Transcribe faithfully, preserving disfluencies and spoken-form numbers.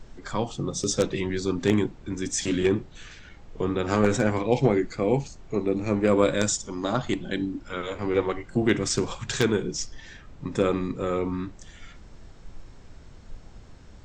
gekauft und das ist halt irgendwie so ein Ding in Sizilien. Und dann haben wir das einfach auch mal gekauft und dann haben wir aber erst im Nachhinein, äh, haben wir dann mal gegoogelt, was da überhaupt drin ist. Und dann, ähm,